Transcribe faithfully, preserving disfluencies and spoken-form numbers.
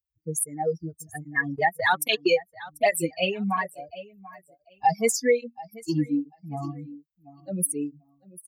percent. That was ninety. I said, I'll take it. That's an A in my A in my A. A history, a history, easy. Come on. Let me see. Let me see.